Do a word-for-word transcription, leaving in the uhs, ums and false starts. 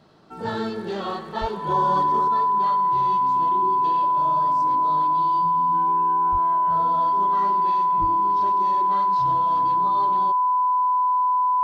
زنگ‌اول با تو خواندم یک سرود آسمانی، با تو قلب کوچک من شادمان